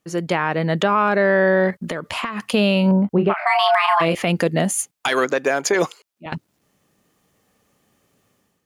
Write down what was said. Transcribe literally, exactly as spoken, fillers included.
There's a dad and a daughter. They're packing. We get her name right away, thank goodness. I wrote that down too. Yeah.